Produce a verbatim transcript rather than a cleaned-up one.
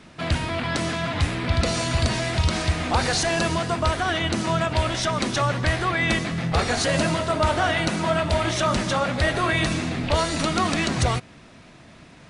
আকাশের মতো বাধাহীন মোরা মোর সঞ্চর বেদুইন, আকাশের মতো বাধাহীন মোরা মোর সঞ্চর বেদুইন, বন্ধু নহিত